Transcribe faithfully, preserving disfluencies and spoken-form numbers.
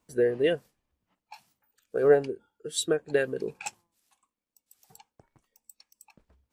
There, yeah. Right around the smack dab middle.